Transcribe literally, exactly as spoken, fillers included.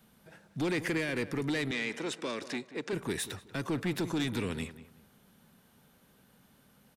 Vuole creare problemi ai trasporti e per questo ha colpito con i droni.